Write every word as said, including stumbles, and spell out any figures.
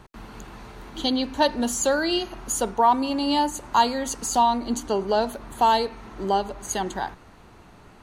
Can you put Masuri Subramania's Ayers song into the Love fi Love soundtrack?